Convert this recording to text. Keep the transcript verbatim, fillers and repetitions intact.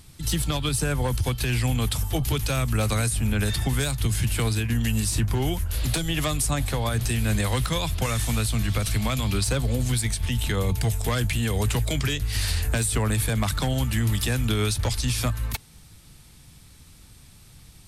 Collectif Nord-de-Sèvres, protégeons notre eau potable, adresse une lettre ouverte aux futurs élus municipaux. deux mille vingt-cinq aura été une année record pour la Fondation du patrimoine en Deux-Sèvres. On vous explique pourquoi et puis retour complet sur les faits marquants du week-end sportif.